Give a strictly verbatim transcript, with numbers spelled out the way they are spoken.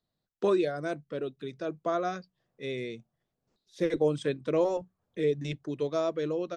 podía ganar, pero el Crystal Palace eh, se concentró, eh, disputó cada pelota